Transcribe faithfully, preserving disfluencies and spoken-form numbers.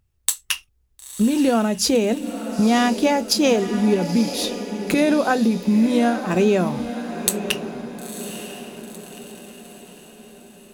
Million acel nyang ki acel wiye abic kelo alip mia aryo.